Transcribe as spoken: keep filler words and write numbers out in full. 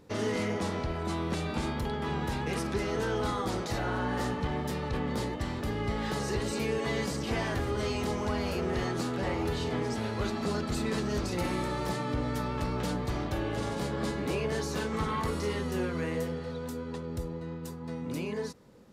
It's been a long time since Eunice Kathleen Wayman's patience was put to the test. Nina Simone did the rest. Nina's